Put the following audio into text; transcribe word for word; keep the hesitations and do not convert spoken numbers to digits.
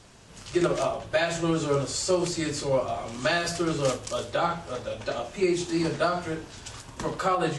get a, a bachelor's or an associate's or a master's or a, doc, a, a, a P H D, a doctorate from college.